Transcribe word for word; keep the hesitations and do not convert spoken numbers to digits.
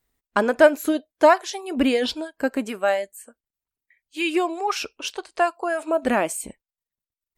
Она танцует так же небрежно, как одевается. Ее муж что-то такое в Мадрасе.